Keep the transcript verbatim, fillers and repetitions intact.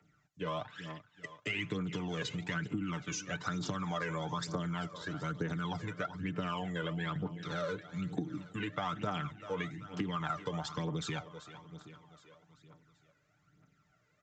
Ja, ja, ja ei toi nyt ollut edes mikään yllätys, että hän San Marinoa vastaan näytti siltä, että ei hänellä ole mitään, mitään ongelmia, mutta äh, niin kuin ylipäätään oli kiva nähdä Thomas Calvesia.